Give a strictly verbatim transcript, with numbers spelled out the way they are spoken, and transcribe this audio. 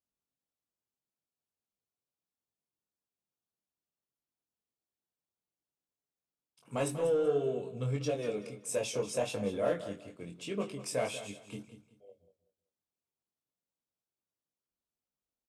Mas no, no Rio de Janeiro, o que, que você achou? Você acha melhor que, que Curitiba? O que, que você acha de que.